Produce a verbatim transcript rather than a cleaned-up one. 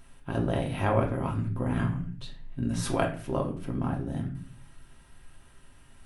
I lay, however, on the ground, and the sweat flowed from my limb.